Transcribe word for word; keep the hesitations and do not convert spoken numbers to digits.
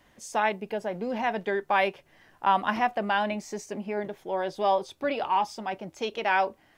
side because I do have a dirt bike. Um, I have the mounting system here in the floor as well. It's pretty awesome. I can take it out